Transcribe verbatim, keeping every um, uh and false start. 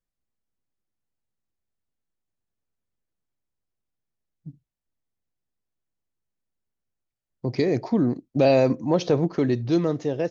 Ok, cool. Bah, moi, je t'avoue que les deux m'intéressent.